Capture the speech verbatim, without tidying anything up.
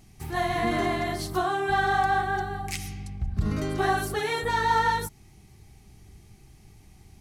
Flesh for us, dwells with us.